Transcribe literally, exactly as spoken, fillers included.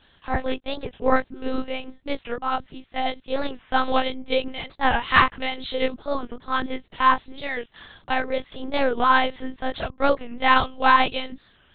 Hardly think it's worth moving, Mister Bobbsey said, feeling somewhat indignant that a hackman should impose upon his passengers by risking their lives in such a broken-down wagon.